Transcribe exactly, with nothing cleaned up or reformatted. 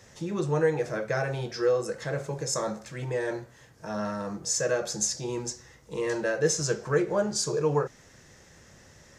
He was wondering if I've got any drills that kind of focus on three-man um, setups and schemes, and uh, this is a great one, so it'll work.